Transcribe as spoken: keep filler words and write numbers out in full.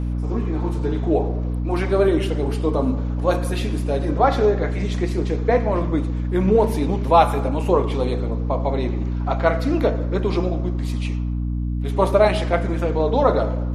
сотрудники находятся далеко. Мы уже говорили, что, как бы, что там власть беззащитности один-два человека, физическая сила человек пять может быть, эмоции, ну двадцать, там, ну сорок человек вот, по, по времени. А картинка, это уже могут быть тысячи. То есть просто раньше картинка была дорого,